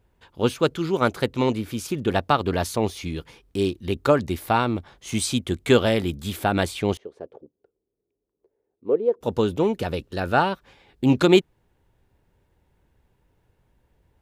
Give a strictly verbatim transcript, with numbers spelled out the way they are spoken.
reçoit toujours un traitement difficile de la part de la censure, et l'école des femmes suscite querelles et diffamations sur sa troupe. Molière propose donc, avec L'Avare, une comédie